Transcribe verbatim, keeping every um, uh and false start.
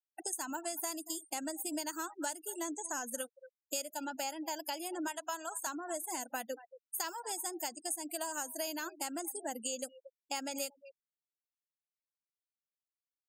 అటు సమావేశానికి ఎమ్మెల్సీ మినహా వర్గీయులంతా హాజరు. ఏరుకమ్మ పేరంటాల కళ్యాణ మండపంలో సమావేశం ఏర్పాటు. సమావేశానికి అధిక సంఖ్యలో హాజరైన ఎమ్మెల్సీ వర్గీయులు. ఎమ్మెల్యే